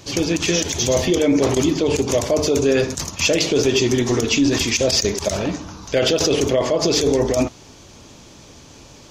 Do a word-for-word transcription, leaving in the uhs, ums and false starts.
Va fi reîmpădurită o suprafață de șaisprezece virgulă cincizeci și șase hectare. Pe această suprafață se vor planta